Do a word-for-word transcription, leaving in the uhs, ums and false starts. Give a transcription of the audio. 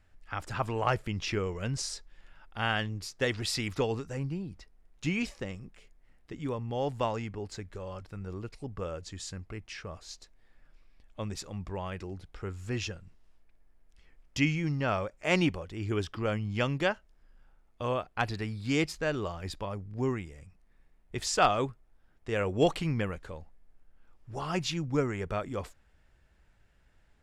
have to have life insurance, and they've received all that they need. Do you think that you are more valuable to God than the little birds who simply trust on this unbridled provision? Do you know anybody who has grown younger or added a year to their lives by worrying? If so, they are a walking miracle. Why do you worry about your